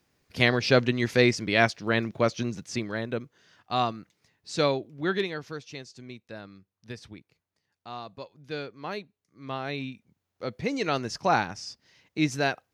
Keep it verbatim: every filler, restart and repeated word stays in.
camera shoved in your face and be asked random questions that seem random. Um, so we're getting our first chance to meet them this week. Uh, but the my my opinion on this class is that